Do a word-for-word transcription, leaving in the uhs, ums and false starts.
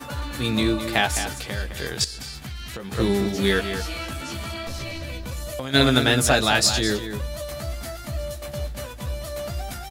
new cast of characters from who we're going on on the men's side last year.